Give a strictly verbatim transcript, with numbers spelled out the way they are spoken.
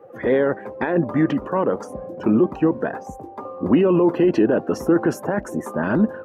hair, and beauty products to look your best. We are located at the Circus Taxi stand,